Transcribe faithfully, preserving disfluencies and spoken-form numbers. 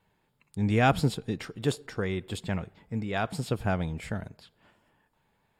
In the absence of it, just trade, just generally, in the absence of having insurance,